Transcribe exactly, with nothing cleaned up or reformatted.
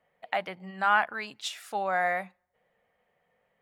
I did not reach for